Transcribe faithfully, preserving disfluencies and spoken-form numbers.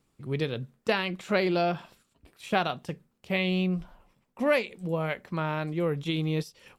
We did a dank trailer. Shout out to Kane. Great work, man. You're a genius.